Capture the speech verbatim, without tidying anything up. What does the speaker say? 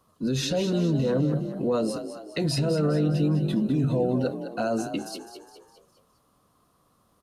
The shining gem was exhilarating to behold as its